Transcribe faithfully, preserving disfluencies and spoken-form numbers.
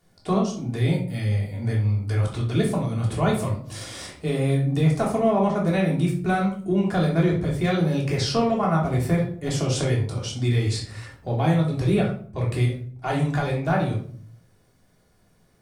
de, eh, de, de nuestro teléfono, de nuestro iPhone. Eh, de esta forma vamos a tener en GiftPlan un calendario especial en el que solo van a aparecer esos eventos. Diréis, pues vaya una tontería, porque hay un calendario